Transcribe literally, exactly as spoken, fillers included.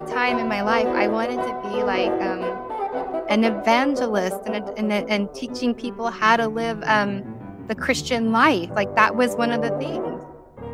time in my life, I wanted to be like um, an evangelist and, and, and teaching people how to live um, the Christian life. Like that was one of the things.